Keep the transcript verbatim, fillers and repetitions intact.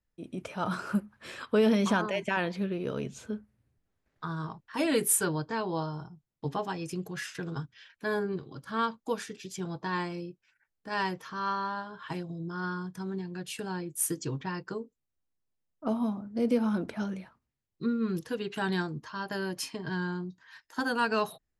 一一条。我也很想带哦，家人去旅游一次。啊，还有一次我带我我爸爸已经过世了嘛，但我他过世之前，我带带他还有我妈，他们两个去了一次九寨沟。哦，那地方很漂亮。嗯，特别漂亮。它的千，嗯、它的那个